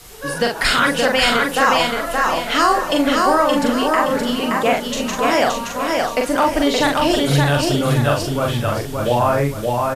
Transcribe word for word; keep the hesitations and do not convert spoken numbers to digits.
The contraband itself. itself. How in the How world in do we ever even get to trial? trial? It's an open and shut case. That's the million dollar question. Why? Why?